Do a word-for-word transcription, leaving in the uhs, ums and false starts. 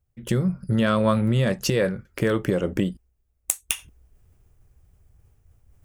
Cu nyang wang mia acel kelo pyera abic.